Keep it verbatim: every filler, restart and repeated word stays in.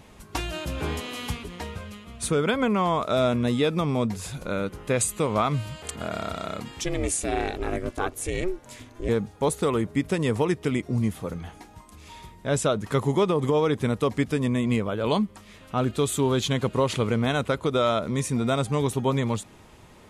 Svojevremeno na jednom od testova, čini mi se na regrutaciji, je postojalo i pitanje volite li uniforme. E sad, kako god da odgovorite na to pitanje ne, nije valjalo, ali to su već neka prošla vremena, tako da mislim da danas mnogo slobodnije možete